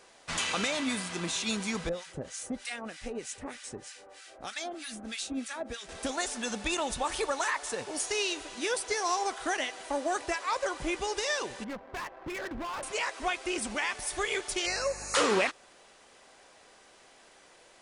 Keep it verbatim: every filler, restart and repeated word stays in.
A man uses the machines you built to sit down and pay his taxes. A man uses the machines I built to listen to the Beatles while he relaxes. Well, Steve, you steal all the credit for work that other people do. Did your fat beard Wozniak write these raps for you too? Ooh,